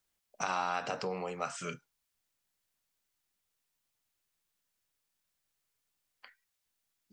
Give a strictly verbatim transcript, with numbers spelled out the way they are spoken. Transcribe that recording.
ああ、だと思います。